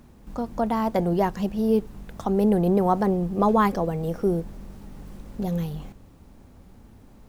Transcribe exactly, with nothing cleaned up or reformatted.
ก็ก็ได้แต่หนูอยากให้พี่คอมเมนต์หนูนิดนึงว่ามันเมื่อวานกับวันนี้คือยังไง